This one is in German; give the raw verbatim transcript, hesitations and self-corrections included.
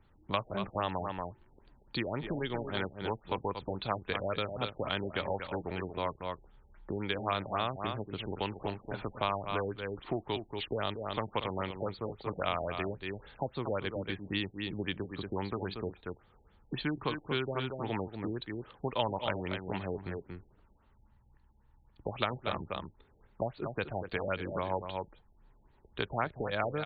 Was ein Drama. Die Ankündigung eines Wurstverbots vom Tag der Erde hat für einige Aufregung gesorgt. Den der H N A, den Hessischen Rundfunk, F F H, Welt, Fokus, Stern, Frankfurter Neue Presse und der A R D hat sogar der B B C über die Diskussion berichtet. Ich will kurz schildern, worum es geht und auch noch ein wenig umhelfen. Doch langsam. Was ist der Tag der Erde überhaupt? Der Tag der Erde